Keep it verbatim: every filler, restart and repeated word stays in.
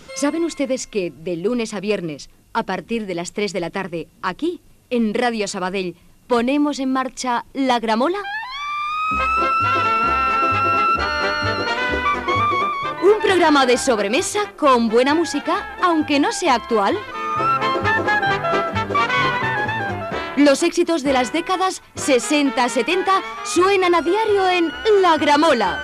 ¿Saben ustedes que de lunes a viernes, a partir de las tres de la tarde, aquí, en Radio Sabadell, ponemos en marcha La Gramola? Un programa de sobremesa con buena música, aunque no sea actual. Los éxitos de las décadas sesenta setenta suenan a diario en La Gramola.